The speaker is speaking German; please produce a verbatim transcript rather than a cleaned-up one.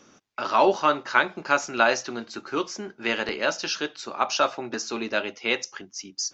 Rauchern Krankenkassenleistungen zu kürzen, wäre der erste Schritt zur Abschaffung des Solidaritätsprinzips.